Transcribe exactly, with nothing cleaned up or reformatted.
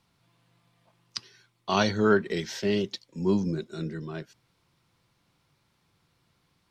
I heard a faint movement under my feet.